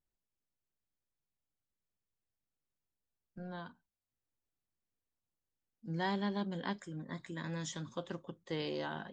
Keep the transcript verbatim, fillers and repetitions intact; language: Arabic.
لا لا لا لا، من الاكل، من الاكل انا عشان خاطر كنت